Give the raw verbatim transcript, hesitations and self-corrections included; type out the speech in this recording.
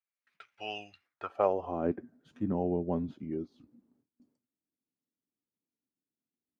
To pull the fell hide, skin over one's ears.